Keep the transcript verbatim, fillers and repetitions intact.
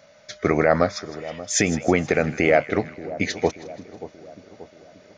Programas se encuentran teatro, exposiciones